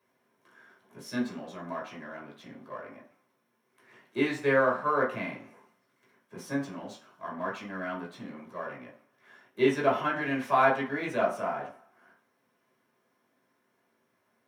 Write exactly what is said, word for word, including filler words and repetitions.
The sentinels are marching around the tomb guarding it. Is there a hurricane? The sentinels are marching around the tomb guarding it. Is it one hundred five degrees outside?